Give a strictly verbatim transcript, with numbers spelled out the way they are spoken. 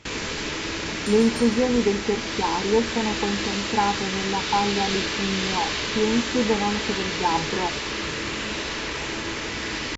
Le intrusioni del Terziario sono concentrate nella faglia dei Cigni Ossi e includono anche del gabbro.